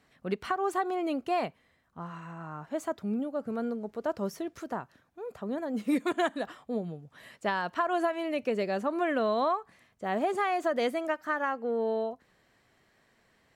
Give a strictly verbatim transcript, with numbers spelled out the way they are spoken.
우리 팔오삼일 님께 아, 회사 동료가 그만둔 것보다 더 슬프다. 음, 당연한 얘기만 하려. 어머머머. 자, 팔오삼일 님께 제가 선물로, 자, 회사에서 내 생각하라고.